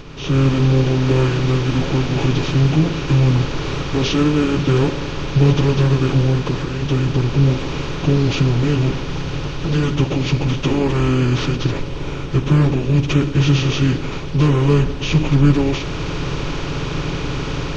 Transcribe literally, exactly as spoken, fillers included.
Seguiremos online en el videojuego G T A cinco y bueno, la serie de G T A va a tratar de jugar carreritas y parkour con su amigo, directo con suscriptores, etcétera. Espero que os guste y si es así, dale like, suscribiros.